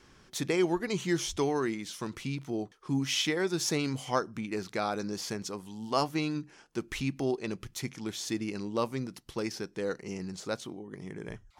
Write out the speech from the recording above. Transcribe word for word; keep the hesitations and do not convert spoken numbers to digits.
Today, we're going to hear stories from people who share the same heartbeat as God in the sense of loving the people in a particular city and loving the place that they're in. And so that's what we're going to hear today.